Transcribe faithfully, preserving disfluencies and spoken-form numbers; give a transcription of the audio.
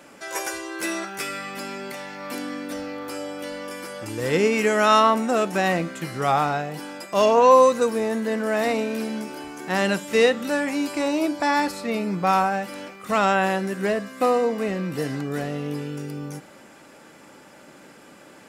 Laid her on the bank to dry, oh, the wind and rain, and a fiddler he came passing by, crying the dreadful wind and rain.